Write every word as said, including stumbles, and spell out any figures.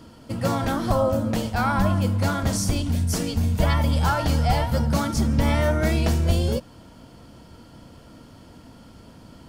You're gonna hold me, are you gonna see? Sweet daddy, are you ever going to marry me?